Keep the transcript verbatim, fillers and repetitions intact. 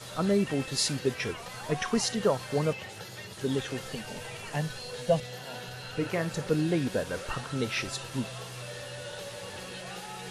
Unable to see the joke, I twisted off one of the little finger and thus began to belabour the pugnacious brute.